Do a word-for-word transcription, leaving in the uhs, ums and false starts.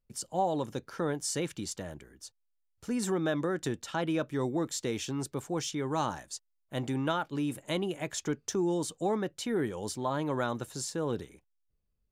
It's all of the current safety standards. Please remember to tidy up your workstations before she arrives, and do not leave any extra tools or materials lying around the facility.